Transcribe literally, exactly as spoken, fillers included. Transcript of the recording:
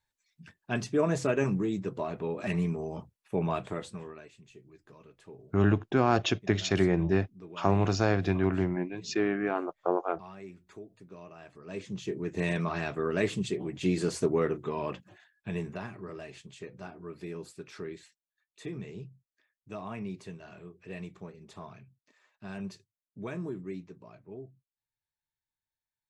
And to be honest, I don't read the Bible anymore for my personal relationship with God at all. Өлүктү ачып текшергенде Калмырзаевдин өлүмүнүн себеби аныкталган. I talk to God, I have a relationship with him, I have a relationship with Jesus, the word of God, and in that relationship that reveals the truth to me that I need to know at any point in time. And when we read the Bible,